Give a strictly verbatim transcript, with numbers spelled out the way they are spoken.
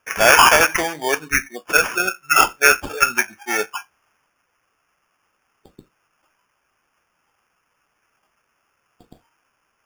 Gleichschaltung wurden die Prozesse nicht mehr zu Ende geführt.